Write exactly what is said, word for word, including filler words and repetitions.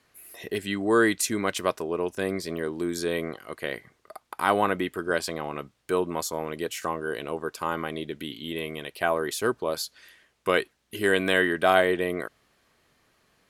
if you worry too much about the little things and you're losing, okay, I want to be progressing, I want to build muscle, I want to get stronger, and over time I need to be eating in a calorie surplus, but here and there you're dieting,